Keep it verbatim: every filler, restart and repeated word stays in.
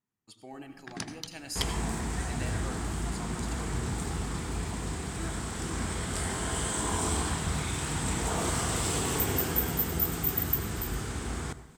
was born in Columbia, Tennessee, and then Berkeley. That's almost